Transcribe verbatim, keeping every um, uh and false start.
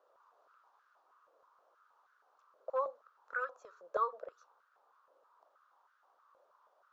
Кол против добрый.